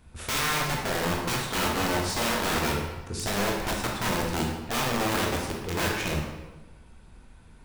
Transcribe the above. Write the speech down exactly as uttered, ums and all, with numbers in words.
The cell has a twenty downward opposite direction.